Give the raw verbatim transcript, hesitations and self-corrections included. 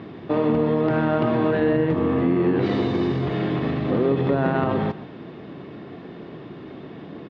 Oh, how it feels about